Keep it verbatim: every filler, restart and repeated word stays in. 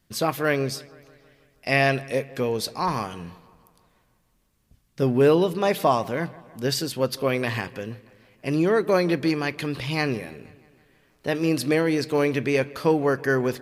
sufferings, and it goes on. The will of my Father, this is what's going to happen, and you're going to be my companion. That means Mary is going to be a co-worker with